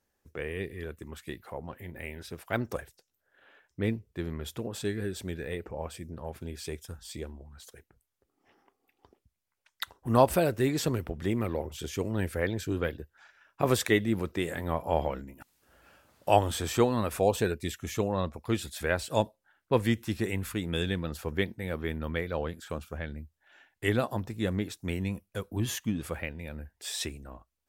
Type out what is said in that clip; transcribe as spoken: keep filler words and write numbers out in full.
tilbage, eller det måske kommer en anelse fremdrift. Men det vil med stor sikkerhed smitte af på os i den offentlige sektor, siger Mona Striib. Hun opfatter det ikke som et problem, at organisationer i forhandlingsudvalget har forskellige vurderinger og holdninger. Organisationerne fortsætter diskussionerne på kryds og tværs om, hvorvidt de kan indfri medlemmernes forventninger ved en normal overenskomstforhandling, eller om det giver mest mening at udskyde forhandlingerne til senere.